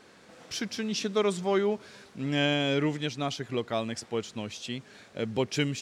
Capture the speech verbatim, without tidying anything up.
przyczyni się do rozwoju również naszych lokalnych społeczności, bo czymś